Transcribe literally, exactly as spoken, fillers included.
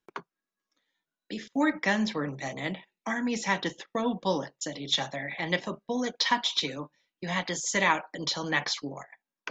Before guns were invented, armies had to throw bullets at each other, and if a bullet touched you, you had to sit out until next war.